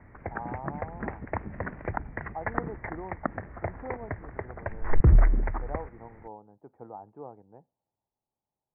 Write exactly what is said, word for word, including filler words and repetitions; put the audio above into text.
아니면은 그런 근처에만 있는 그러면은 베라우 이런 거는 좀 별로 안 좋아하겠네?